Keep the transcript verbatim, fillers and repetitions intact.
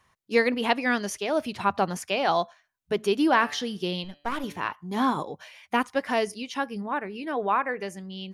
You're going to be heavier on the scale if you topped on the scale, but did you actually gain body fat? No. That's because you chugging water, you know, water doesn't mean